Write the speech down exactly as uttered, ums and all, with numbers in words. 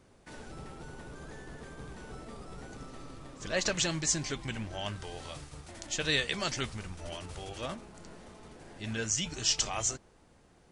Vielleicht habe ich auch ein bisschen Glück mit dem Hornbohrer. Ich hatte ja immer Glück mit dem Hornbohrer. In der Siegesstraße